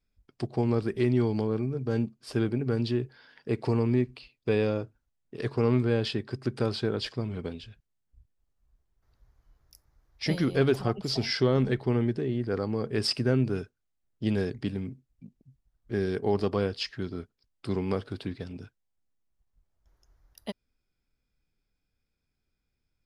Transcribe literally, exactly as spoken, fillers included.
Bu konularda en iyi olmalarını ben sebebini bence ekonomik veya ekonomi veya şey kıtlık tarzı şeyler açıklamıyor bence. Çünkü Ee, evet tabii haklısın, ki. şu an ekonomide iyiler ama eskiden de yine bilim e, orada bayağı çıkıyordu durumlar kötüyken de.